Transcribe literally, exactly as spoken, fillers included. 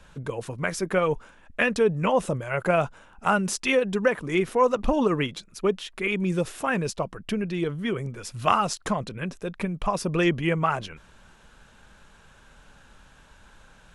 the Gulf of Mexico, entered North America, and steered directly for the polar regions, which gave me the finest opportunity of viewing this vast continent that can possibly be imagined.